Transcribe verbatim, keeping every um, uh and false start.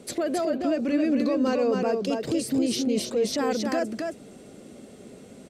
სხვადასხვაებრივი მდგომარეობა, კითხვის ნიშნის ქვეშ არ დგას.